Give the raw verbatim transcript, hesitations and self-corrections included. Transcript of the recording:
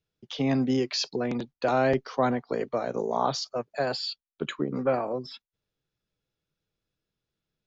It can be explained diachronically by the loss of "s" between vowels.